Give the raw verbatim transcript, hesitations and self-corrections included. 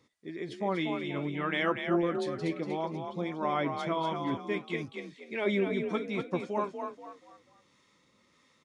It, it's funny, you know, when you're in airports and taking long plane rides home, you're thinking, you know, you, you put these perform.